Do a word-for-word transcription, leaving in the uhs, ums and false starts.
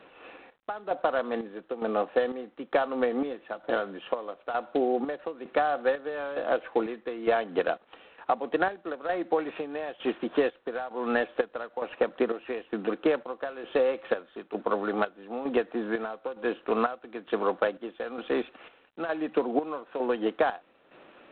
Πάντα παραμένει ζητούμενο θέμα τι κάνουμε εμείς απέναντι σε όλα αυτά που μεθοδικά βέβαια ασχολείται η Άγκυρα. Από την άλλη πλευρά οι πολυσυνναίες συστοιχές πυράβλων ες τετρακόσια από τη Ρωσία στην Τουρκία προκάλεσε έξαρση του προβληματισμού για τις δυνατότητες του ΝΑΤΟ και της Ευρωπαϊκής Ένωσης να λειτουργούν ορθολογικά